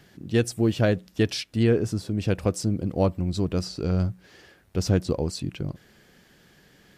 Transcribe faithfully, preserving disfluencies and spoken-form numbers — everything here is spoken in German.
jetzt, wo ich halt jetzt stehe, ist es für mich halt trotzdem in Ordnung, so dass äh, das halt so aussieht, ja.